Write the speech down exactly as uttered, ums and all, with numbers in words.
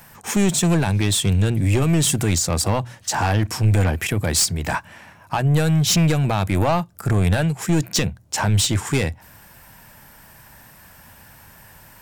후유증을 남길 수 있는 위험일 수도 있어서 잘 분별할 필요가 있습니다. 안면신경마비와 그로 인한 후유증, 잠시 후에